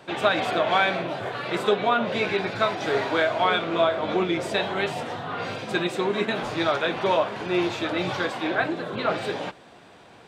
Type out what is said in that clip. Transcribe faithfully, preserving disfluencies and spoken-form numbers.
Taste that I'm, it's the one gig in the country where I'm like a woolly centrist to this audience. You know, they've got niche and interesting, and you know.